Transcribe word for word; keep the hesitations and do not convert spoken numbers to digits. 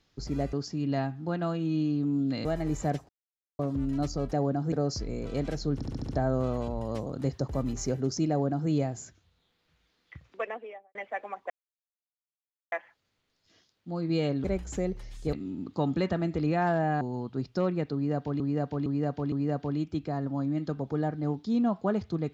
Tusila, Tusila. Bueno, y eh, voy a analizar con nosotros, buenos días, eh, el resultado de estos comicios. Lucila, buenos días. Buenos días, Vanessa, ¿cómo estás? Muy bien, Excel, que completamente ligada a tu, tu historia, tu vida, poli, vida, poli, vida, poli, vida política al movimiento popular neuquino. ¿Cuál es tu lectura